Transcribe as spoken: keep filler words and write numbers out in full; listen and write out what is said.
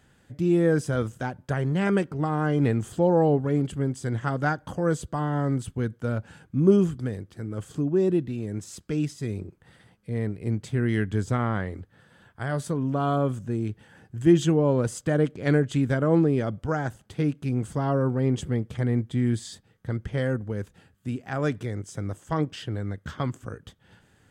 Ideas of that dynamic line and floral arrangements and how that corresponds with the movement and the fluidity and spacing in interior design. I also love the visual aesthetic energy that only a breathtaking flower arrangement can induce, compared with the elegance and the function and the comfort.